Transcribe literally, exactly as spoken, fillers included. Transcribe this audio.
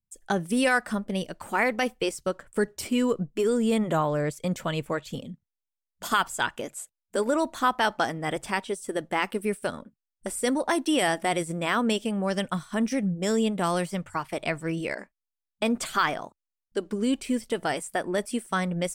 a V R company acquired by Facebook for two billion dollars in twenty fourteen. PopSockets, the little pop-out button that attaches to the back of your phone. A simple idea that is now making more than one hundred million dollars in profit every year. And Tile, the Bluetooth device that lets you find